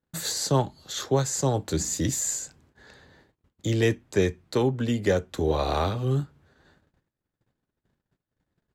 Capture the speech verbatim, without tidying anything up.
neuf cent soixante-six, il était obligatoire